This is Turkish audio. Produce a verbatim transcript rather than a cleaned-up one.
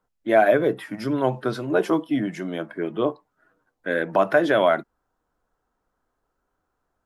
Ya evet, hücum noktasında çok iyi hücum yapıyordu. Ee, Bataja vardı.